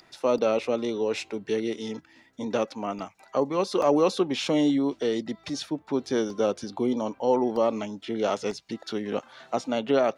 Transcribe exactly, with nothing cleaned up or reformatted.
his father actually rushed to bury him in that manner. I will be also I will also be showing you uh, the peaceful protest that is going on all over Nigeria as I speak to you. As Nigeria